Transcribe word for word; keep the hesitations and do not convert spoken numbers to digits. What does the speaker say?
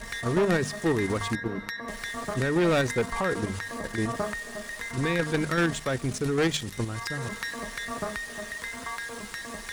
I realized fully what you do, and I realized that partly, at least, you may have been urged by consideration for myself.